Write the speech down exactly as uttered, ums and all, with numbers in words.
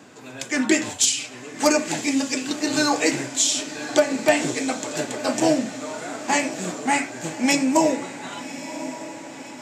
Fucking bitch. What a fucking looking, looking little itch. Bang, bang, and the, the, the boom. Hang, bang, ming, moon.